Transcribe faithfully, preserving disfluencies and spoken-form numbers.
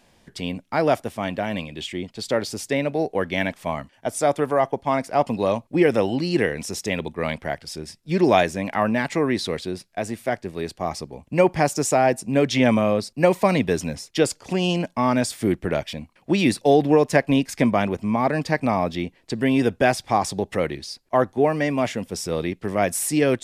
I left the fine dining industry to start a sustainable organic farm. At South River Aquaponics Alpenglow, we are the leader in sustainable growing practices, utilizing our natural resources as effectively as possible. No pesticides, no G M Os, no funny business, just clean, honest food production. We use old world techniques combined with modern technology to bring you the best possible produce. Our gourmet mushroom facility provides C O